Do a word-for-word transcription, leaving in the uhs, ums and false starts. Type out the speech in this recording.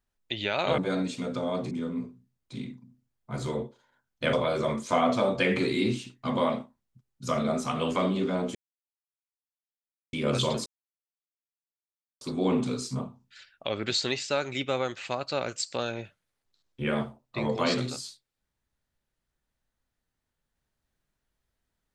Ja, Oder wären nicht mehr da, die, die, also er war bei seinem Vater, denke ich, aber seine ganz andere Familie wäre natürlich, die er das sonst stimmt. gewohnt ist, ne? Aber würdest du nicht sagen, lieber beim Vater als bei Ja, den aber Großeltern? beides.